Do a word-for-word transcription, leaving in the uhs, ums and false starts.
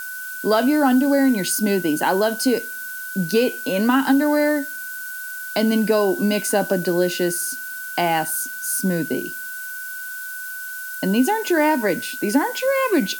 Love your underwear and your smoothies. I love to get in my underwear and then go mix up a delicious ass smoothie. And these aren't your average. These aren't your average